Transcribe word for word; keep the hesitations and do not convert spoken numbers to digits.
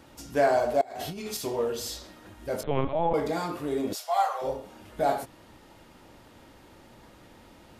that, that heat source that's going all the way down, creating a spiral back